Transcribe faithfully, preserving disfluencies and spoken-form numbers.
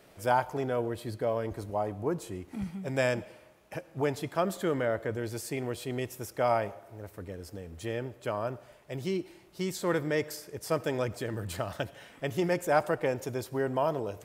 exactly know where she's going, because why would she? Mm-hmm. And then when she comes to America, there's a scene where she meets this guy, I'm going to forget his name, Jim, John, and he, he sort of makes, it's something like Jim or John, and he makes Africa into this weird monolith.